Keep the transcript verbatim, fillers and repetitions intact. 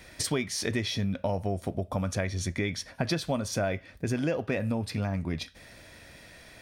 This week's edition of All Football Commentators Are Gigs, I just want to say there's a little bit of naughty language.